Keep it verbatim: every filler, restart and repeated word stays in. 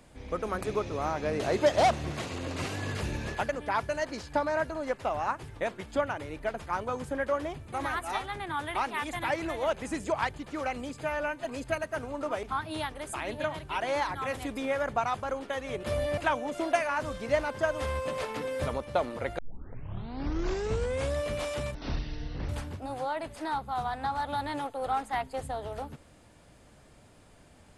కొట్టు మంచి కొట్టు గది అయిపోయి అంటే నువ్వు కెప్టెన్ అయితే ఇష్టమైనట్టు నువ్వు చెప్తావా ఏ పిచ్చోడా నేను ఇక్కడ కాంగా కూర్చునేటోడిని నీ style this is your attitude and నీ స్టైల్ అంటే నీ స్టైల్ లెక్క నువ్వు ఉండు భయ్ సాయంత్రం అరే అగ్రెసివ్ బిహేవియర్ బరాబర్ ఉంటది ఇట్లా కూర్చుంటే కాదు ఇదే నచ్చదు మొత్తం నువ్వు వర్డ్ ఇచ్చిన ఒక వన్ అవర్ లోనే నువ్వు టూ రౌండ్స్ యాక్ట్ చేసావు చూడు